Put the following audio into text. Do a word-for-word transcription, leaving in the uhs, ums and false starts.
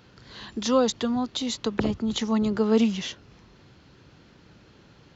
джой что молчишь что блядь ничего не говоришь